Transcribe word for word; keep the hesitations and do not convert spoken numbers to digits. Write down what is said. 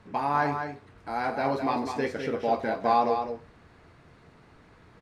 Bye. Uh, that was my mistake. I should have bought that bottle.